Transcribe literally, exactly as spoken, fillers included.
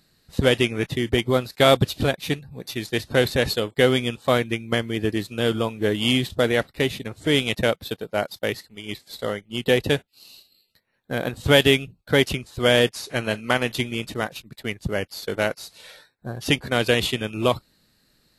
threading the two big ones, garbage collection, which is this process of going and finding memory that is no longer used by the application and freeing it up so that that space can be used for storing new data. Uh, and threading, creating threads, and then managing the interaction between threads. So that's uh, synchronization and lock